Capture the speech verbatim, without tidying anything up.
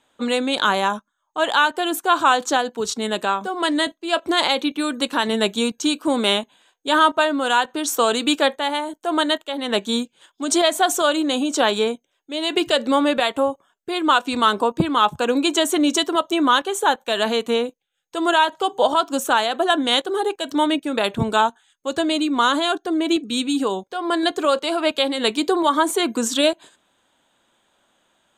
कमरे में आया और आकर उसका हाल चाल पूछने लगा। तो मन्नत भी अपना एटीट्यूड दिखाने लगी, ठीक हूँ मैं। यहाँ पर मुराद फिर सॉरी भी करता है तो मन्नत कहने लगी, मुझे ऐसा सॉरी नहीं चाहिए, मेरे भी कदमों में बैठो, फिर माफ़ी मांगो, फिर माफ़ करूँगी, जैसे नीचे तुम अपनी माँ के साथ कर रहे थे। तो मुराद को बहुत गुस्सा आया, भला मैं तुम्हारे कदमों में क्यों बैठूंगा, वो तो मेरी माँ है और तुम मेरी बीवी हो। तो मन्नत रोते हुए कहने लगी, तुम वहाँ से गुजरे